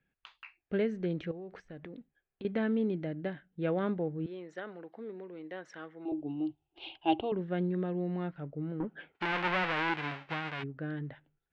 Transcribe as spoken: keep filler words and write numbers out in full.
Pulezidenti owookusatu Idi Amin Dada yawamba obuyinza mu lukumi mu lwenda nsanvu mu gumu ate oluvannyuma lw'omwaka gumu n'agoba abayimbi mu ggwanga Uganda.